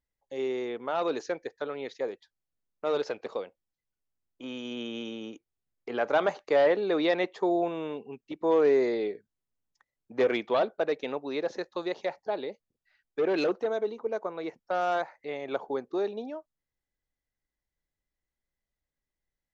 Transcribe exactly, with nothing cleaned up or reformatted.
eh, más adolescente, está en la universidad de hecho, un adolescente joven. Y la trama es que a él le habían hecho un, un tipo de, de ritual para que no pudiera hacer estos viajes astrales, pero en la última película, cuando ya está en la juventud del niño,